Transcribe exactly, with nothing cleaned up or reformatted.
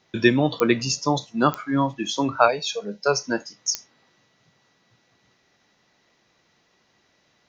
démontre l'existence d'une influence du songhai sur le tasnafit.